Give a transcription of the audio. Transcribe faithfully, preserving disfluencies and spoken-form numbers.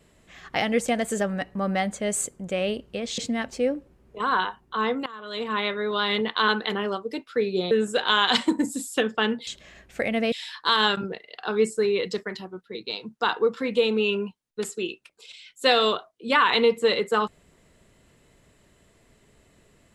I understand this is a momentous day-ish map too. Yeah, I'm Natalie. Hi, everyone. Um, and I love a good pregame. This is, uh, this is so fun. For innovation. Um, obviously, a different type of pregame, but we're pre-gaming this week. So yeah, and it's a, it's all